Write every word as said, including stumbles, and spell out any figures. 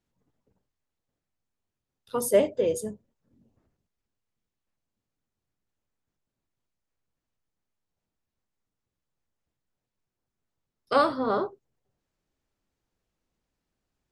Com certeza. Aham.